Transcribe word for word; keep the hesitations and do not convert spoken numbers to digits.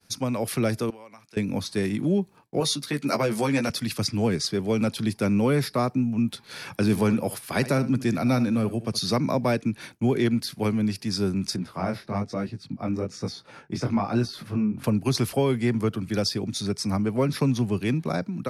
muss man auch vielleicht darüber nachdenken, aus der E U auszutreten. Aber wir wollen ja natürlich was Neues. Wir wollen natürlich dann neue Staaten und also wir wollen auch weiter mit den anderen in Europa zusammenarbeiten. Nur eben wollen wir nicht diesen Zentralstaat, sage ich jetzt im Ansatz, dass ich sag mal alles von von Brüssel vorgegeben wird und wir das hier umzusetzen haben. Wir wollen schon souverän bleiben und